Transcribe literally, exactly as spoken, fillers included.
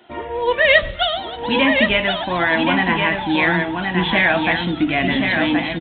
We dance together for one and a half years. We share our passion together.